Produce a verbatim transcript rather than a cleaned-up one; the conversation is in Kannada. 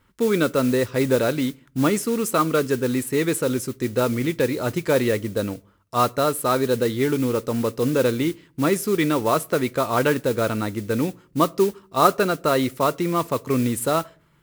ಟಿಪ್ಪುವಿನ ತಂದೆ ಹೈದರ್ ಅಲಿ ಮೈಸೂರು ಸಾಮ್ರಾಜ್ಯದಲ್ಲಿ ಸೇವೆ ಸಲ್ಲಿಸುತ್ತಿದ್ದ ಮಿಲಿಟರಿ ಅಧಿಕಾರಿಯಾಗಿದ್ದನು. ಆತ ಸಾವಿರದ ಏಳುನೂರ ತೊಂಬತ್ತೊಂದರಲ್ಲಿ ಮೈಸೂರಿನ ವಾಸ್ತವಿಕ ಆಡಳಿತಗಾರನಾಗಿದ್ದನು ಮತ್ತು ಆತನ ತಾಯಿ ಫಾತಿಮಾ ಫಕ್ರುನ್ನೀಸಾ